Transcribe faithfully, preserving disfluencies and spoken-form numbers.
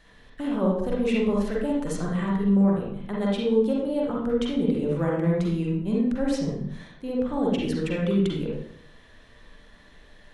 I hope that we shall both forget this unhappy morning, and that you will give me an opportunity of rendering to you, in person, the apologies which are due to you.